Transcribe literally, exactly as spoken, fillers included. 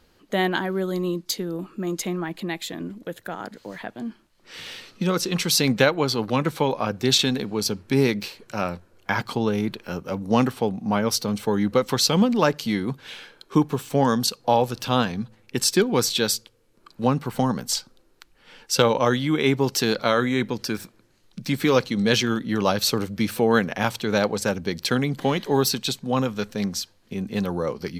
then I really need to maintain my connection with God or heaven. You know, it's interesting. That was a wonderful audition. It was a big uh, accolade, a, a wonderful milestone for you. But for someone like you who performs all the time, it still was just one performance. So are you able to, are you able to, do you feel like you measure your life sort of before and after that? Was that a big turning point, or is it just one of the things in, in a row that you